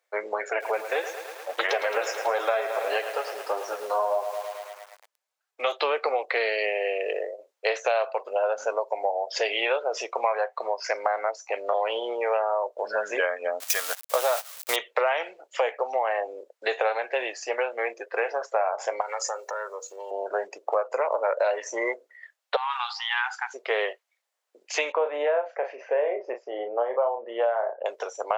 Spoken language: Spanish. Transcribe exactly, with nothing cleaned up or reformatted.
muy, muy frecuentes. Okay. Y también de escuela y proyectos, entonces no, no tuve como que esta oportunidad de hacerlo como seguidos, así como había como semanas que no iba o cosas así. Ya, ya, entiendo. O sea, mi prime fue como en literalmente diciembre de dos mil veintitrés hasta Semana Santa de dos mil veinticuatro. O sea, ahí sí, todos los días, casi que cinco días, casi seis, y si no iba un día entre semana,